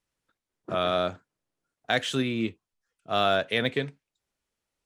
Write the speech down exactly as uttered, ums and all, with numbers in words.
Uh, actually, uh, Anakin.